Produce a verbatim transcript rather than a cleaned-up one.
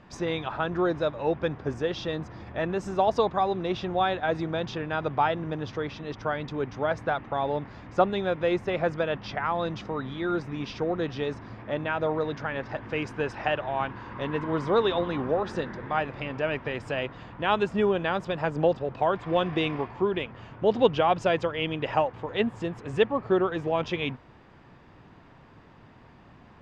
seeing hundreds of open positions, and this is also a problem nationwide, as you mentioned, and now the Biden administration is trying to address that problem, something that they say has been a challenge for years, these shortages, and now they're really trying to face this head on, and it was really only worsened by the pandemic, they say. Now this new announcement has multiple parts, one being recruiting. Multiple job sites are aiming to help. For instance, ZipRecruiter is launching a